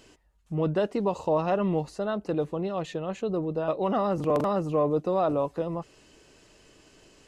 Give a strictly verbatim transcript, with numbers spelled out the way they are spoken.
مدتی با خواهر محسنم تلفنی آشنا شده بودم، اونم از رابطه از رابطه و علاقه ما.